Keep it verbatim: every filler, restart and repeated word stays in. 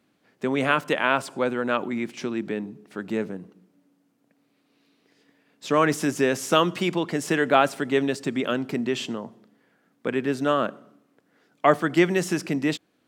then we have to ask whether or not we've truly been forgiven. Cerrone says this: some people consider God's forgiveness to be unconditional, but it is not. Our forgiveness is conditional